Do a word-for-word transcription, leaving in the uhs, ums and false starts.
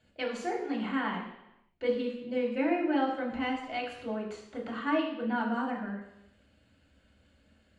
It was certainly high, but he knew very well from past exploits that the height would not bother her.